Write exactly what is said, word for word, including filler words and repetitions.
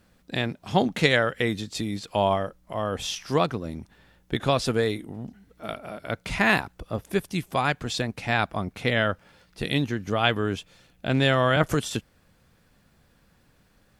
And home care agencies are are struggling because of a a, a cap, a fifty-five percent cap on care to injured drivers, and there are efforts to